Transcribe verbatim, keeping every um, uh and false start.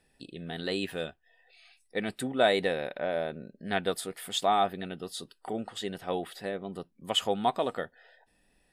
in mijn leven er naartoe leidde, uh, naar dat soort verslavingen, naar dat soort kronkels in het hoofd. Hè, want dat was gewoon makkelijker.